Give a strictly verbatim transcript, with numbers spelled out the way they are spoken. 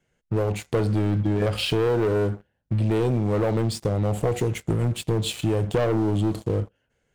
Genre tu passes de, de Herschel, euh, Glenn, ou alors même si t'es un enfant, tu vois, tu peux même t'identifier à Karl ou aux autres, euh,